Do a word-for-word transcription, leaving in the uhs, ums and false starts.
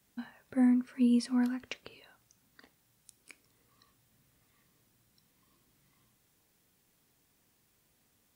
burn, freeze, or electrocute.